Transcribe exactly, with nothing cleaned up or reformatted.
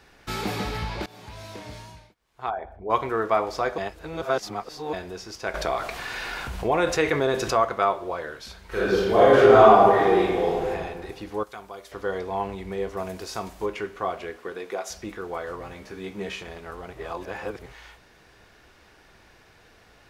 Hi, welcome to Revival Cycle, and this is Tech Talk. I wanted to take a minute to talk about wires, because wires are not created equal, and if you've worked on bikes for very long, you may have run into some butchered project where they've got speaker wire running to the ignition or running to the head.